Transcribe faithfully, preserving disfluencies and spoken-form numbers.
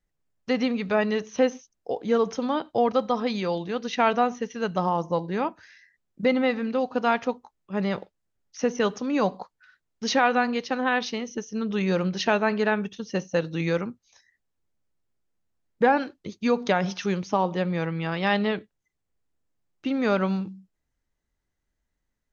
Dediğim gibi hani ses o- yalıtımı orada daha iyi oluyor. Dışarıdan sesi de daha az alıyor. Benim evimde o kadar çok hani ses yalıtımı yok. Dışarıdan geçen her şeyin sesini duyuyorum. Dışarıdan gelen bütün sesleri duyuyorum. Ben yok yani hiç uyum sağlayamıyorum ya. Yani bilmiyorum.